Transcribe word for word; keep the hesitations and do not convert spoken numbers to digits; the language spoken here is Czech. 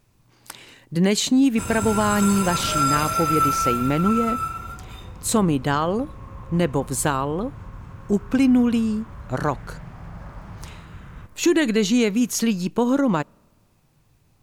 Dnešní vypravování vaší nápovědy se jmenuje Co mi dal nebo vzal uplynulý rok. Všude, kde žije víc lidí pohromadě,